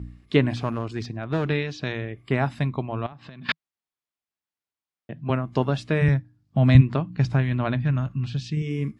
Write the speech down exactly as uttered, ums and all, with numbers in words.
quiénes son los diseñadores, eh, qué hacen, cómo lo hacen. Bueno, todo este momento que está viviendo Valencia, no, no sé si